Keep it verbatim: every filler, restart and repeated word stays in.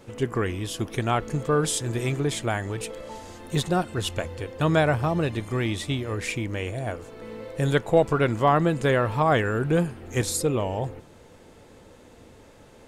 degrees who cannot converse in the English language is not respected, no matter how many degrees he or she may have. In the corporate environment they are hired, it's the law,